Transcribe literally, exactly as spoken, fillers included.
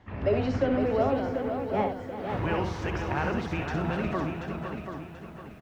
Maybe just don't know who we are. Yes. Will six atoms be too many for each?